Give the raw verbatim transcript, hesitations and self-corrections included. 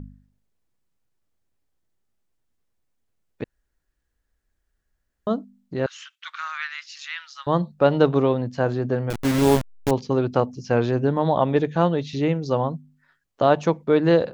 Ya sütlü kahveli içeceğim zaman ben de brownie tercih ederim. Ya, bu yoğun çikolatalı bir tatlı tercih ederim ama americano içeceğim zaman daha çok böyle